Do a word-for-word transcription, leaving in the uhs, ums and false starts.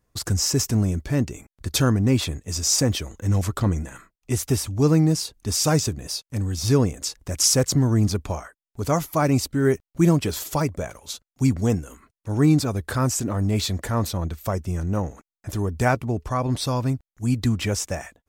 was consistently impending, determination is essential in overcoming them. It's this willingness, decisiveness, and resilience that sets Marines apart. With our fighting spirit, we don't just fight battles, we win them. Marines are the constant our nation counts on to fight the unknown. And through adaptable problem solving, we do just that.